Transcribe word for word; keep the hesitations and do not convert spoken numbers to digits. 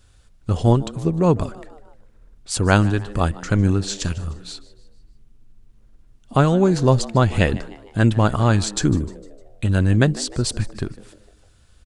the haunt of the roebuck, surrounded by tremulous shadows. I always lost my head, and my eyes too, in an immense perspective.